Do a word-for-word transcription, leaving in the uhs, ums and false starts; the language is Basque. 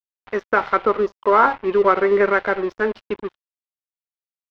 Ez da jatorrizkoa Hirugarren Gerra Karlistan txikituz.